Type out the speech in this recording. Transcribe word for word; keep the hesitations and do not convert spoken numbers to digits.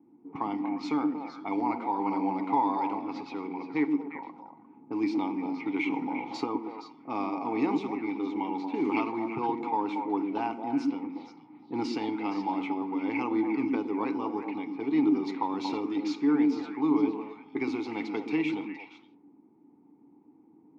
prime concerns. I want a car when I want a car. I don't necessarily want to pay for the car, at least not in the traditional model. So uh, O E Ms are looking at those models too. How do we build cars for that instance in the same kind of modular way? How do we embed the right level of connectivity into those cars so the experience is fluid because there's an expectation of